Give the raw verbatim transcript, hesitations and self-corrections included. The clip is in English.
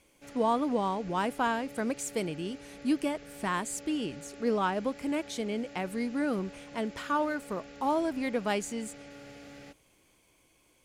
Wall-to-wall Wi-Fi from Xfinity, you get fast speeds, reliable connection in every room, and power for all of your devices